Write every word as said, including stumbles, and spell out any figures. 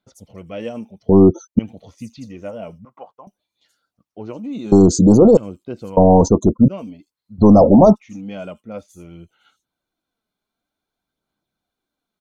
contre le Bayern, contre, même contre City, des arrêts à bout portant. Aujourd'hui, euh, je suis désolé, hein, peut-être en choc plus d'un, mais Donnarumma, tu le mets à la place. Euh,